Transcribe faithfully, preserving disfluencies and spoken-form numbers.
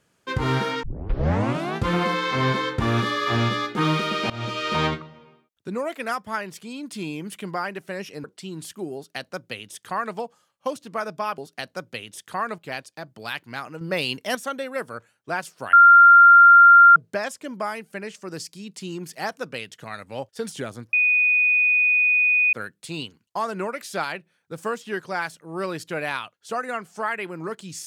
The Nordic and Alpine skiing teams combined to finish in thirteen schools at the Bates Carnival, hosted by the Bobbles at the Bates Carnival Cats at Black Mountain of Maine and Sunday River last Friday. The best combined finish for the ski teams at the Bates Carnival since two thousand thirteen. On the Nordic side, the first-year class really stood out, starting on Friday when rookie